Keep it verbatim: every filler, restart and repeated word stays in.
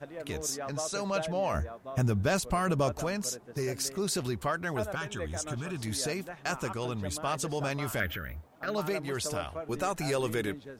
and so much more. And the best part about Quince, they exclusively partner with factories committed to safe, ethical, and responsible manufacturing. Elevate your style without the elevated